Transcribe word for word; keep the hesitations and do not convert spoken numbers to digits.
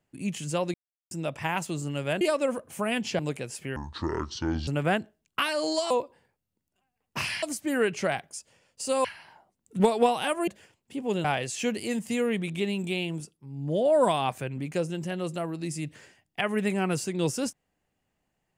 each Zelda in the past was an event. The other franchise, look at Spirit Tracks as an event. I love, I love Spirit Tracks. So, well, while every people guys should, in theory, be getting games more often because Nintendo's not releasing everything on a single system.